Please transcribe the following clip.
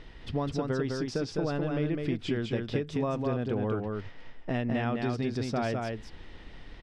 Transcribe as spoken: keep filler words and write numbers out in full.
It's once, once a very, a very successful, successful animated, animated feature, feature that kids, that kids loved and adored, and, and now, now Disney, Disney decides, decides